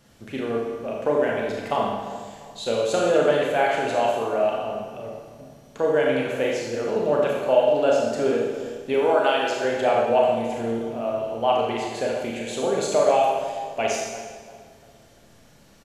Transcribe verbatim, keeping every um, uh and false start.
computer uh, programming has become. So some of the other manufacturers offer uh, uh, programming interfaces that are a little more difficult, a little less intuitive. The Aurora nine does a great job of walking you through uh, a lot of the basic setup features. So we're going to start off by